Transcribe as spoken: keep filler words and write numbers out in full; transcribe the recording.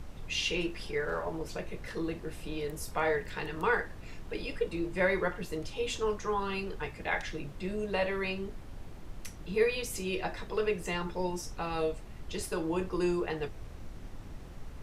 shape here, almost like a calligraphy inspired kind of mark. But you could do very representational drawing. I could actually do lettering. Here you see a couple of examples of just the wood glue and the